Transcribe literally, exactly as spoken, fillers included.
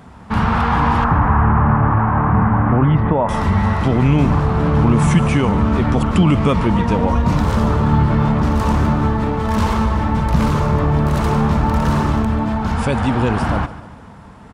Pour l'histoire, pour nous, pour le futur et pour tout le peuple biterrois. Faites vibrer le stade.